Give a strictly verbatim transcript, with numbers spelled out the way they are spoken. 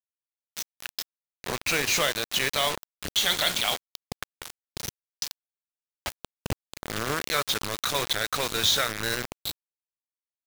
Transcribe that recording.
我最帅的绝招香港脚。嗯，要怎么扣才扣得上呢？